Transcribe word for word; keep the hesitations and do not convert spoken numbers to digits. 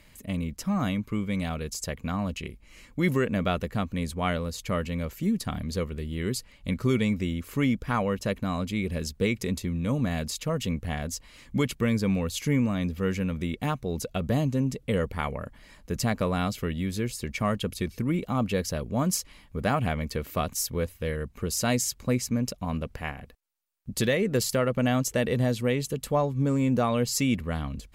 any time proving out its technology. We've written about the company's wireless charging a few times over the years, including the free power technology it has baked into Nomad's charging pads, which brings a more streamlined version of the Apple's abandoned AirPower. The tech allows for users to charge up to three objects at once without having to futz with their precise placement on the pad. Today, the startup announced that it has raised a twelve million dollars seed round.